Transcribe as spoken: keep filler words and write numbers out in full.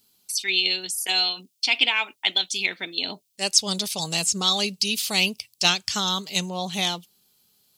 for you. So check it out. I'd love to hear from you. That's wonderful. And that's molly d frank dot com. And we'll have